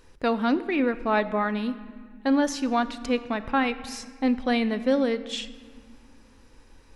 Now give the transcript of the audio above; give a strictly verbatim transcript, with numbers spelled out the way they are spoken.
"Go hungry," replied Barney, "unless you want to take my pipes and play in the village."